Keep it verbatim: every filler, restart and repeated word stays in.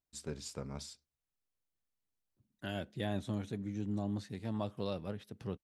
ister istemez. Evet, yani sonuçta vücudun alması gereken makrolar var. İşte protein,